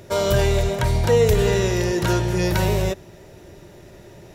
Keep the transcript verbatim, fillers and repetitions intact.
तेरे दुख ने